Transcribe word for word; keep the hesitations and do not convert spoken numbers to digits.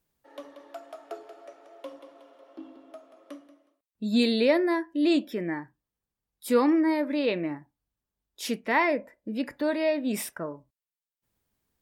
Елена Ликина. «Темное время». Читает Виктория Вискал.